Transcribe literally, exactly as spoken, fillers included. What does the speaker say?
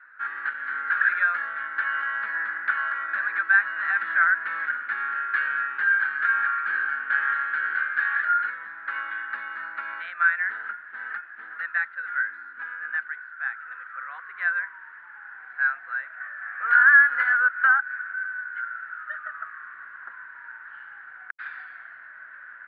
we go. Then we go back to the F sharp. A minor. Then back to the verse. Then that brings us back. And then we put it all together. It sounds like, well, I never thought.